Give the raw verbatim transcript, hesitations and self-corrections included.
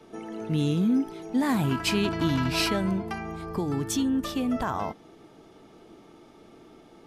民赖之以生，古今天道。